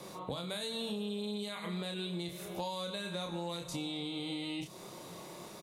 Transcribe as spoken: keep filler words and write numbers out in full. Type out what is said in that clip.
ومن يعمل مثقال ذرة